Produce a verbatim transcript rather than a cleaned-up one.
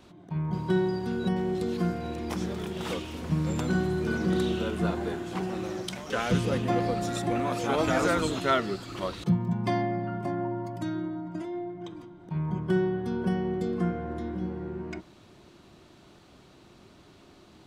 که هر روز اگه بخواد چیز کنه شما یه ذره زودتر بیاد تو کار.